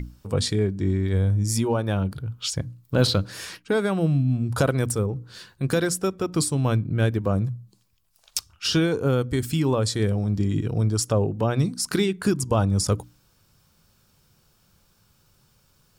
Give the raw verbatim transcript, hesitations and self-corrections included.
Așa de ziua neagră, știi? Așa. Și eu aveam un carnețel în care stă toată suma mea de bani și pe fila aceea unde, unde stau banii scrie câți bani să